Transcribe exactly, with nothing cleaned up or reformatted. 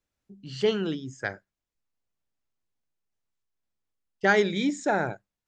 Genlissa. Jailissa?